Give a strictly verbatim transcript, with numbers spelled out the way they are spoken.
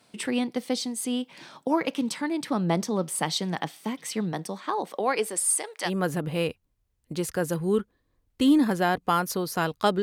nutrient deficiency, or it can turn into a mental obsession that affects your mental health or is a symptom. ये मजहब है जिसका ज़हूर तीन हजार पाँच सौ साल कबल